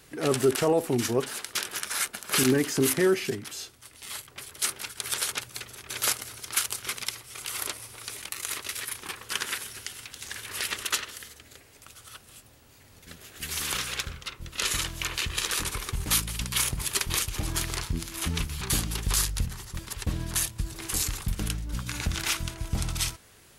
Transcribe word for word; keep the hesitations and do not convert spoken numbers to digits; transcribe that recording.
of the telephone book to make some hair shapes.